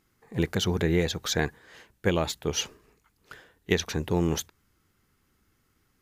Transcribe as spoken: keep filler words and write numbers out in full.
eli suhde Jeesukseen, pelastus, Jeesuksen tunnustus.